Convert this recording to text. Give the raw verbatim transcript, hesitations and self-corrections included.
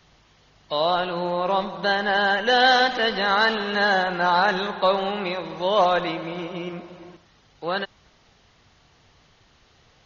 قالوا ربنا لا تجعلنا مع القوم الظالمين